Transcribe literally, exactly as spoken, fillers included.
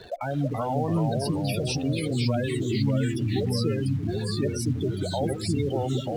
einem Brauen, das sie nicht verstehen, weil die Wurzeln, jetzt durch die Aufklärung